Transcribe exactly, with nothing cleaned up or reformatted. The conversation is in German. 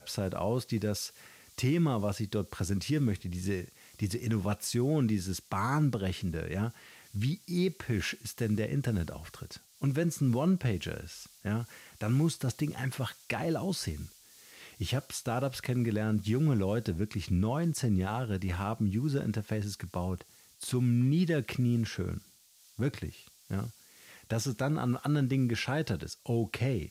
Website aus, die das Thema, was ich dort präsentieren möchte, diese, diese Innovation, dieses Bahnbrechende, ja, wie episch ist denn der Internetauftritt? Und wenn es ein One-Pager ist, ja, dann muss das Ding einfach geil aussehen. Ich habe Startups kennengelernt, junge Leute, wirklich neunzehn Jahre, die haben User-Interfaces gebaut, zum Niederknien schön. Wirklich, ja. Dass es dann an anderen Dingen gescheitert ist, okay.